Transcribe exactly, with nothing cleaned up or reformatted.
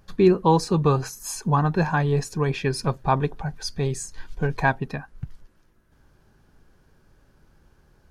Oakville also boasts one of the highest ratios of public park space per capita.